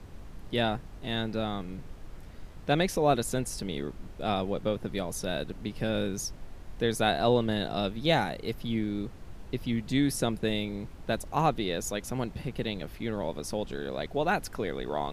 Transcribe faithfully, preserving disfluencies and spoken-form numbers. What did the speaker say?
Yeah, and um, that makes a lot of sense to me, uh, what both of y'all said, because there's that element of, yeah, if you if you do something that's obvious, like someone picketing a funeral of a soldier, you're like, well, that's clearly wrong.